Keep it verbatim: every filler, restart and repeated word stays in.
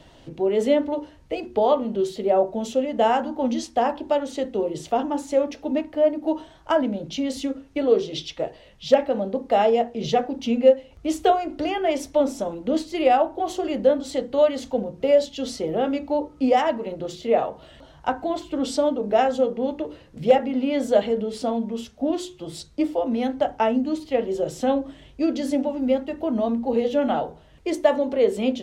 Por exemplo, tem polo industrial consolidado com destaque para os setores farmacêutico, mecânico, alimentício e logística. Jacamanducaia e Jacutinga estão em plena expansão industrial, consolidando setores como têxtil, cerâmico e agroindustrial. A construção do gasoduto viabiliza a redução dos custos e fomenta a industrialização e o desenvolvimento econômico regional. Estavam presentes